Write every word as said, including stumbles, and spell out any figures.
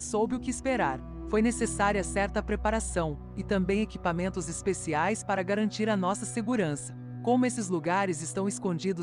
Soube o que esperar. Foi necessária certa preparação e também equipamentos especiais para garantir a nossa segurança. Como esses lugares estão escondidos